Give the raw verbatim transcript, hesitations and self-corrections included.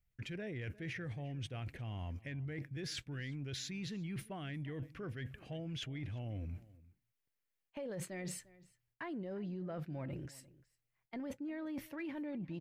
Today at Fisher Homes dot com and make this spring the season you find your perfect home sweet home. Hey listeners, I know you love mornings. And with nearly three hundred